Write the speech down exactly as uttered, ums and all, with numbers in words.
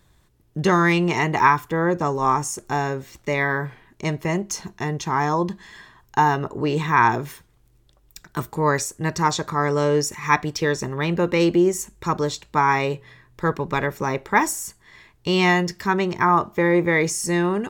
during and after the loss of their infant and child. Um, we have, of course, Natasha Carlo's Happy Tears and Rainbow Babies, published by Purple Butterfly Press. And coming out very, very soon